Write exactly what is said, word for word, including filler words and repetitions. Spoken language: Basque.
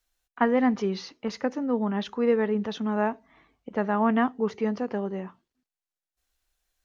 Alderantziz, eskatzen duguna eskubide berdintasuna da, eta dagoena guztiontzat egotea.